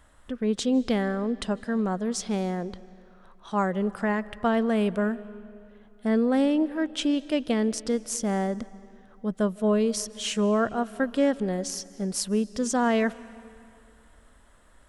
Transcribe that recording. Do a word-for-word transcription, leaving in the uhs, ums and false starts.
reaching down, took her mother's hand, hard and cracked by labor, and laying her cheek against it, said, with a voice sure of forgiveness and sweet desire,